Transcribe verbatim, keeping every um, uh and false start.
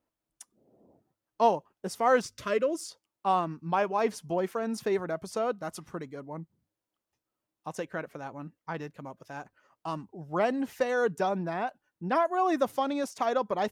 Oh, as far as titles, um, my wife's boyfriend's favorite episode. That's a pretty good one. I'll take credit for that one. I did come up with that. Um, Ren Fair Done That. Not really the funniest title, but I